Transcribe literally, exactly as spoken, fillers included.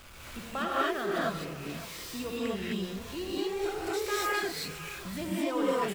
Υπάρχουν άνθρωποι οι οποίοι είναι προστάτευση. Δεν είναι όλοι